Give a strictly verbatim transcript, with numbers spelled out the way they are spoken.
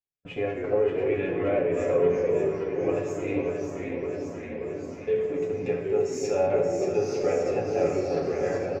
She had poetry in red, so let's see if we can get this, uh, this red ten thousand over here.